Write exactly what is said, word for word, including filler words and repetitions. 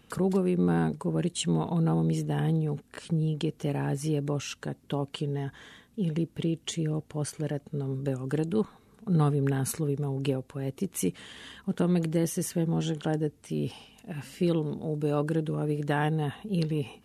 krugovima. Govorit ćemo o novom izdanju knjige Terazije Boška Tokina ili priči o posleratnom Beogradu, novim naslovima u geopoetici, o tome gde se sve može gledati film u Beogradu ovih dana ili